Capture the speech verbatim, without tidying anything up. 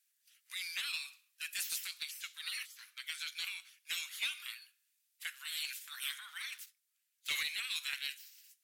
We know that this is something supernatural because there's no no human could reign forever, right? So we know that it's